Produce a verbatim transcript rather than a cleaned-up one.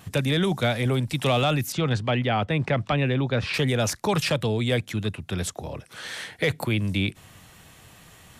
di De Luca e lo intitola La lezione sbagliata. In campagna De Luca sceglie la scorciatoia e chiude tutte le scuole. E quindi